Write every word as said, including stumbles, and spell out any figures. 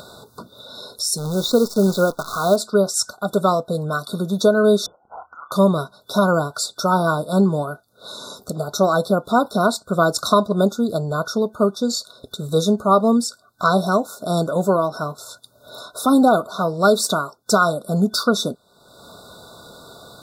Senior citizens are at the highest risk of developing macular degeneration, glaucoma, cataracts, dry eye, and more. The Natural Eye Care Podcast provides complementary and natural approaches to vision problems, eye health, and overall health. Find out how lifestyle, diet, and nutrition